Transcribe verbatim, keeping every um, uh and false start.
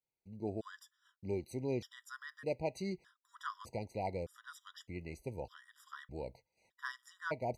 geholt. null zu null steht es am Ende der Partie. Gute Ausgangslage für das Rückspiel nächste Woche in Freiburg. Kein Sieger gab es